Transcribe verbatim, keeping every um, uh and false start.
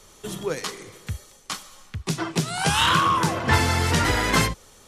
Way.